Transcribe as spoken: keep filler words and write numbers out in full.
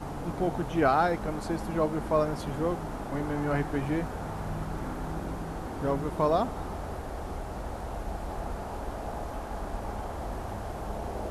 um pouco de Aika, não sei se tu já ouviu falar nesse jogo, um MMORPG. Já ouviu falar?